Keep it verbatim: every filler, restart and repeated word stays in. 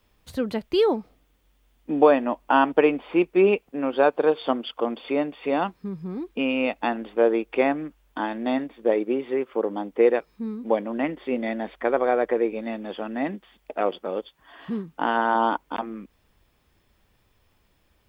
El nostre objectiu? Bueno, en principi nosaltres som Consciència uh-huh. i ens dediquem a nens d'Eivissa i Formentera. Uh-huh. Bueno, nens i nenes. Cada vegada que digui nenes o nens, els dos. Uh-huh. Uh, amb...